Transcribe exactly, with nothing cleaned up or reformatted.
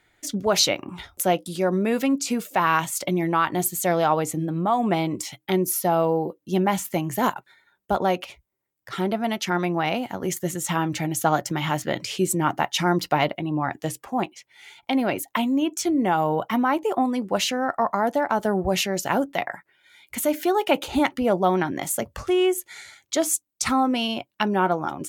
It's whooshing. It's like you're moving too fast and you're not necessarily always in the moment. And so you mess things up. But like kind of in a charming way, at least this is how I'm trying to sell it to my husband. He's not that charmed by it anymore at this point. Anyways, I need to know, am I the only whoosher or are there other whooshers out there? Because I feel like I can't be alone on this. Like, please just tell me I'm not alone.